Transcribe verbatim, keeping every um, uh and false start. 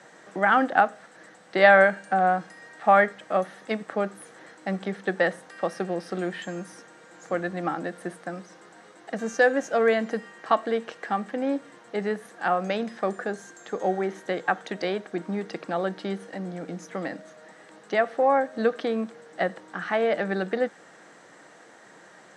round up their uh, part of inputs and give the best possible solutions for the demanded systems. As a service-oriented public company, it is our main focus to always stay up to date with new technologies and new instruments. Therefore, looking at a higher availability